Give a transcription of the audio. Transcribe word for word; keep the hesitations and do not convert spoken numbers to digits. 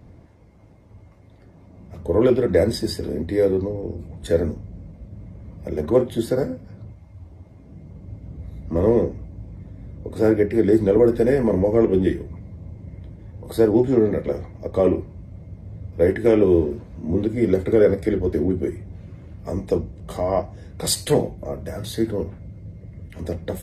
ఆ కుర్రలు ఇద్దరు డ్యాన్స్ చేశారు, ఎన్టీఆర్ను చరణ్. ఆ లెగ్ వర్క్ చూసారా? మనం ఒకసారి గట్టిగా లేచి నిలబడితేనే మన మోకాళ్ళు పనిచేయవు. ఒకసారి ఊపి చూడండి అట్లా, ఆ కాలు రైట్ కాలు ముందుకి లెఫ్ట్ కాలు వెనక్కి వెళ్ళిపోతాయి ఊపిపోయి. అంత కా కష్టం ఆ డ్యాన్స్ చేయటం, అంత టఫ్.